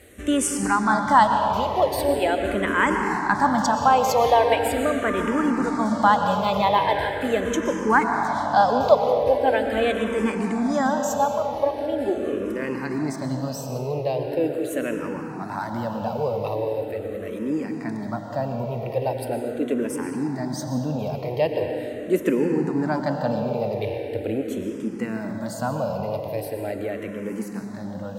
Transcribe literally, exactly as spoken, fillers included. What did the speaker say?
T I S meramalkan report suria berkenaan akan mencapai solar maksimum pada dua ribu dua puluh empat dengan nyalaan api yang cukup kuat uh, untuk melumpuhkan rangkaian internet di dunia selama beberapa minggu. Dan hal ini sekaligus mengundang kegusaran awam. Malah ada yang mendakwa bahawa fenomena ini akan menyebabkan bumi bergelap selama tujuh belas hari dan suhu dunia akan jatuh. Justru untuk menerangkan kali ini dengan lebih terperinci, kita bersama dengan Profesor Madya Teknologi Doktor Nurul